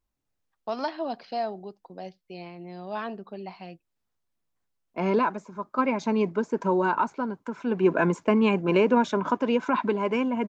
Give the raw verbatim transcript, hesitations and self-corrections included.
والله هو كفاية وجودكم بس، يعني هو عنده كل حاجة. آه لا، بس فكري عشان يتبسط. هو اصلا الطفل بيبقى مستني عيد ميلاده عشان خاطر يفرح بالهدايا اللي